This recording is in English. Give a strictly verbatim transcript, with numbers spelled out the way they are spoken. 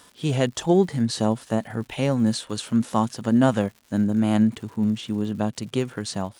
He had told himself that her paleness was from thoughts of another than the man to whom she was about to give herself.